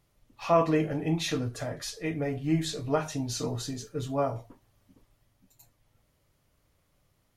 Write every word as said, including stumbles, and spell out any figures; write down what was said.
Hardly an insular text, it made use of Latin sources as well.